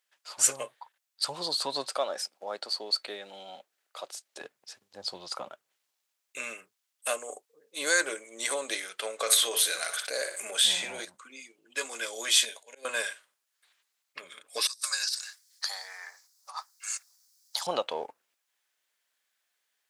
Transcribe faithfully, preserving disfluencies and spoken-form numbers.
それは想像想像つかないです。ホワイトソース系のカツって全然想像つかない。うん。あのいわゆる日本でいうとんかつソースじゃなくて、もう白いクリーム、うん、でもね美味しい。これはね、うん、おすすめですね。へえ。あ、うん、日本だと